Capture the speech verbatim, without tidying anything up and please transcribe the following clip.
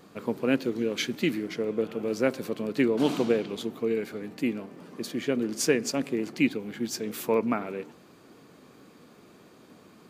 La componente del comitato scientifico, cioè Roberto Barzatti, ha fatto un articolo molto bello sul Corriere Fiorentino, esplicitando il senso anche del titolo, un'amicizia informale.